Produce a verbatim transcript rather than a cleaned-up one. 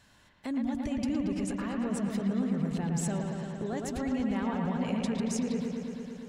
and what they do, because I wasn't familiar with them. So let's bring in now, I want to introduce you to